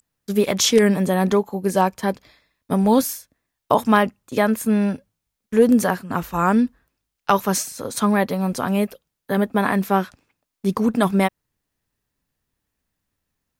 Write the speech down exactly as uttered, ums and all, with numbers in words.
so wie Ed Sheeran in seiner Doku gesagt hat, man muss auch mal die ganzen blöden Sachen erfahren, auch was Songwriting und so angeht, damit man einfach die Guten noch mehr